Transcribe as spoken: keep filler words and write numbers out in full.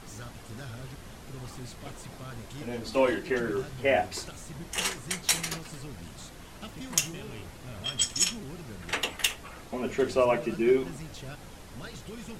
Install your carrier caps. One of the tricks I like to do